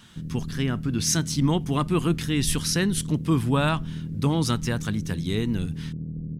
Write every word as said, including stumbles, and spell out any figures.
pour créer un peu de scintillement, pour un peu recréer sur scène ce qu'on peut voir dans un théâtre à l'italienne.